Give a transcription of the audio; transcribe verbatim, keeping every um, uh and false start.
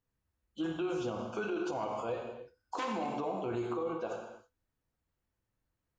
Il devient peu de temps après commandant de l'école d'artillerie.